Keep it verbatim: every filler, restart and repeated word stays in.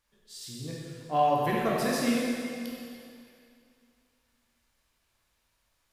Signe. Og velkommen til, Signe.